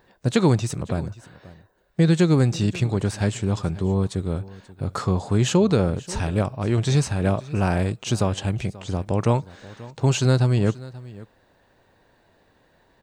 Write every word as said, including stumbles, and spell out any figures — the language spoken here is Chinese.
那这个问题怎么办呢？面对这个问题，苹果就采取了很多这个呃可回收的材料啊，用这些材料来制造产品、制造包装。同时呢，他们也